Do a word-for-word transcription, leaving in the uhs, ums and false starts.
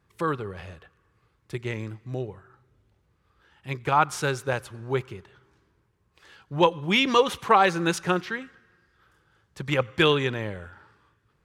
further ahead to gain more. And God says that's wicked. What we most prize in this country, to be a billionaire,